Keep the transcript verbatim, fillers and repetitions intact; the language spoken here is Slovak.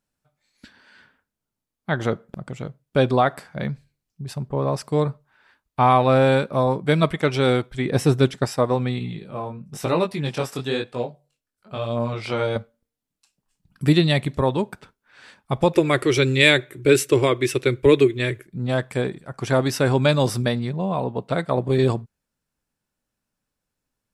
Takže akože bad luck, hej, by som povedal skôr. Ale uh, viem napríklad, že pri SSDčka sa veľmi, um, sa relatívne často deje to, uh, že vyjde nejaký produkt a potom akože nejak bez toho, aby sa ten produkt nejak, nejaké, akože aby sa jeho meno zmenilo, alebo tak, alebo jeho